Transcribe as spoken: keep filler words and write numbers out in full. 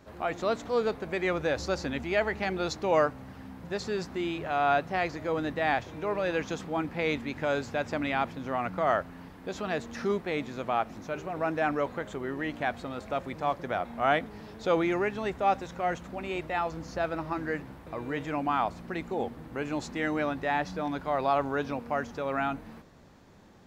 All right, so let's close up the video with this. Listen, if you ever came to the store, this is the uh, tags that go in the dash. Normally there's just one page because that's how many options are on a car. This one has two pages of options. So I just want to run down real quick so we recap some of the stuff we talked about, all right? So we originally thought this car is twenty-eight thousand seven hundred original miles. Pretty cool. Original steering wheel and dash still in the car. A lot of original parts still around.